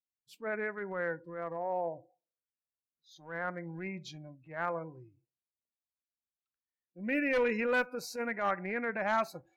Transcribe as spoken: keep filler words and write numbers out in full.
spread everywhere throughout all the surrounding region of Galilee. Immediately he left the synagogue and he entered the house of